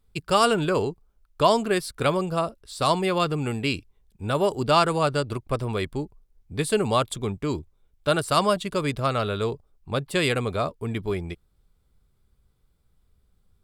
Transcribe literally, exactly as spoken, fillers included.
ఈ కాలంలో కాంగ్రెస్ క్రమంగా సామ్యవాదం నుండి నవఉదారవాద దృక్పథం వైపు దిశను మార్చుకుంటూ తన సామాజిక విధానాలలో మధ్య ఎడమగా ఉండిపోయింది.